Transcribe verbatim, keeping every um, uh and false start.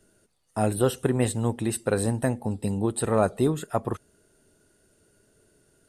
Els dos primers nuclis presenten continguts relatius aproximats.